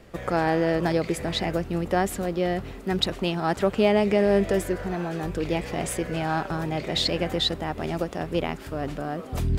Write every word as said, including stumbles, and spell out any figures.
Sokkal nagyobb biztonságot nyújt az, hogy nem csak néha a troki jelleggel öltözzük, hanem onnan tudják felszívni a, a nedvességet és a tápanyagot a virágföldből.